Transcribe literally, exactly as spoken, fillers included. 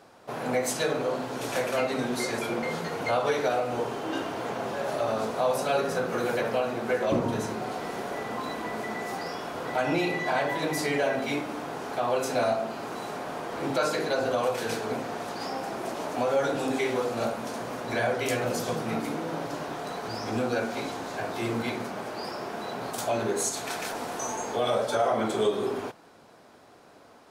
Next లెవెల్లో టెక్నాలజీని use చేస్తూ రాబోయే కాలంలో అవసరాలకు సరిపడిన టెక్నాలజీని ఇప్పుడే డెవలప్ చేసి అన్ని యాడ్ ఫిల్మ్స్ చేయడానికి కావాల్సిన ఇన్ఫ్రాస్ట్రక్చర్ అంతా డెవలప్ చేసుకుని మరో అడుగు ముందుకెళ్ళిపోతున్న గ్రావిటీ ఎనర్జీ కంపెనీకి విను గారికి అండ్ టీమ్కి ఆల్ ది బెస్ట్. చాలా మంచి రోజు.